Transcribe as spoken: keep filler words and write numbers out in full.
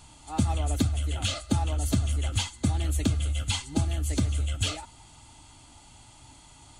Allora scattira, allora scattira, monen sekete, monen sekete, ya.